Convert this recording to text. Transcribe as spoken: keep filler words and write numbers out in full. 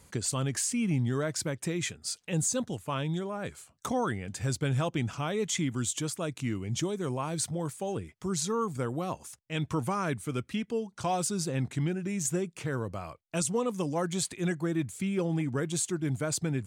Focus on exceeding your expectations and simplifying your life. Corient has been helping high achievers just like you enjoy their lives more fully, preserve their wealth, and provide for the people, causes, and communities they care about. As one of the largest integrated fee-only registered investment advisors